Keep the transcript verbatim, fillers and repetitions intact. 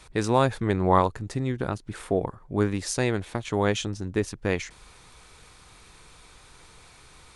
His life, meanwhile, continued as before, with the same infatuations and dissipation.